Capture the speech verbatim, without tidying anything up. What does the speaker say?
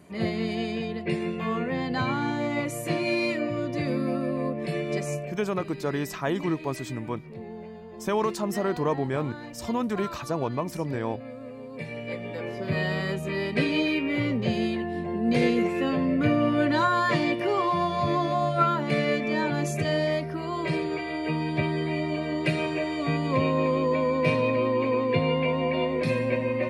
휴대전화 끝자리 사일구육 번 쓰시는 분, 세월호 참사를 돌아보면 선원들이 가장 원망스럽네요.